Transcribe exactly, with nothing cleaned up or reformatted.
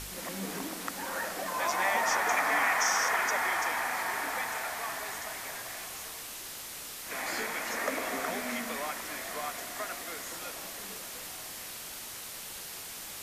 There's an edge, and a catch. That's a beauty. Goalkeeper likes his right in front of first slip.